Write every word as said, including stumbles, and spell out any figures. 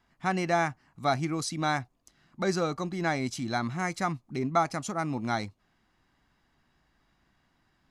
Haneda và Hiroshima. Bây giờ công ty này chỉ làm hai trăm đến ba trăm suất ăn một ngày.